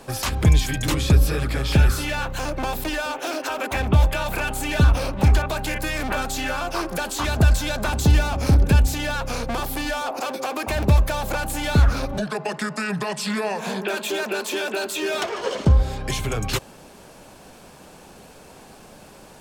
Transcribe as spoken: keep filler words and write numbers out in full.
Bin ich wie du, ich erzähle kein Scheiß. Mafia, habe keinen Bock auf Razzia. Bunkerpakete im Dacia, Dacia, Dacia, Dacia, Dacia. Mafia, habe keinen Bock auf Razzia. Bunkerpakete im Dacia, Dacia, Dacia, Dacia. Ich will ein Job.